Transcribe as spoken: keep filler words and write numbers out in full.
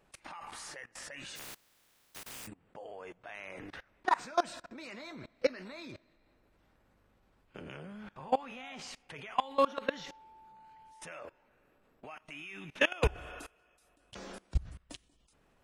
Top sensation boy band. That's us, me and him, him and me. Hmm? Oh yes, forget all those others. So, what do you do?